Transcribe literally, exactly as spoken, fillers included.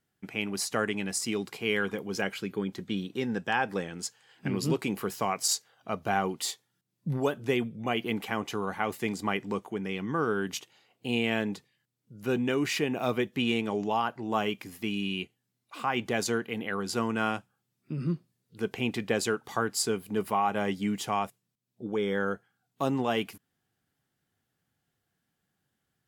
campaign was starting in a sealed care that was actually going to be in the Badlands and mm-hmm. was looking for thoughts about what they might encounter or how things might look when they emerged. And the notion of it being a lot like the high desert in Arizona, mm-hmm. the painted desert parts of Nevada, Utah, where unlike